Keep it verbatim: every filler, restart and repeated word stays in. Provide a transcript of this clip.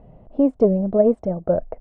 He's doing a Blaisdell book.